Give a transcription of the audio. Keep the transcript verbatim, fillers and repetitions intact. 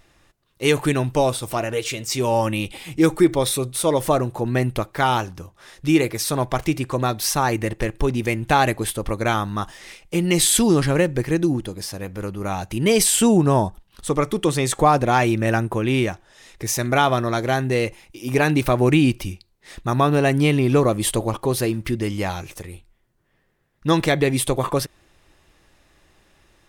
E io qui non posso fare recensioni, io qui posso solo fare un commento a caldo, dire che sono partiti come outsider per poi diventare questo programma, e nessuno ci avrebbe creduto che sarebbero durati, nessuno! Soprattutto se in squadra hai Melancolia, che sembravano la grande, i grandi favoriti, ma Manuel Agnelli in loro ha visto qualcosa in più degli altri. Non che abbia visto qualcosa...